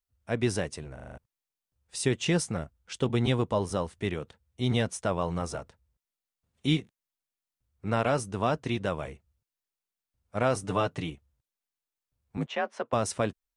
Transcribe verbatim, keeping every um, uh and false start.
Обязательно. Все честно, чтобы не выползал вперед и не отставал назад. И на раз, два, три давай. Раз, два, три. Мчаться по асфальту.